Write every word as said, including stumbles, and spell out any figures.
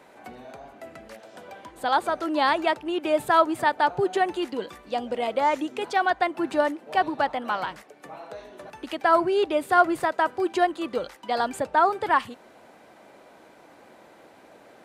Salah satunya yakni Desa Wisata Pujon Kidul yang berada di Kecamatan Pujon, Kabupaten Malang. Diketahui Desa Wisata Pujon Kidul dalam setahun terakhir